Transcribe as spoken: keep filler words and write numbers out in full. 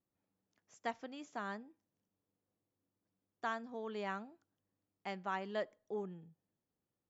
Stefanie Sun, Tan Howe Liang and Violet Oon